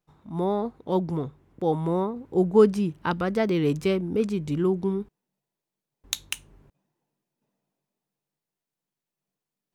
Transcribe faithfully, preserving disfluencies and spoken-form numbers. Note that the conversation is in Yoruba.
mọ́ ọgbọ̀n pọ̀ mọ́ ogójì, àbájáde rẹ̀ jẹ́ méjìdínlógún.